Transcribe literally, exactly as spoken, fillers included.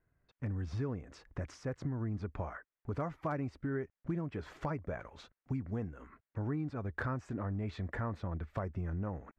and resilience that sets Marines apart. With our fighting spirit, we don't just fight battles, we win them. Marines are the constant our nation counts on to fight the unknown.